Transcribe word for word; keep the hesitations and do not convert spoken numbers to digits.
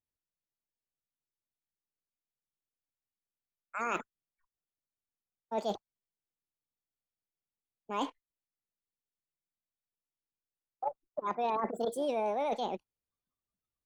Ah, ok. Ouais. Un peu, un peu sélective. Euh, ouais, ok. Ok.